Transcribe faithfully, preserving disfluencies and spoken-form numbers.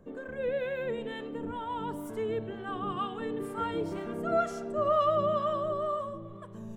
Grünen Gras, die blauen Veilchen so stumm,